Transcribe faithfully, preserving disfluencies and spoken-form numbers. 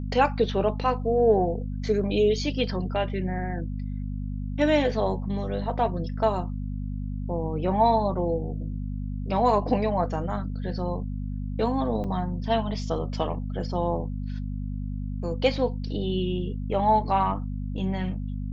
대학교 졸업하고 지금 일 시기 전까지는 해외에서 근무를 하다 보니까 어, 영어로 영어가 공용어잖아. 그래서 영어로만 사용을 했어, 너처럼. 그래서 그 계속 이 영어가 있는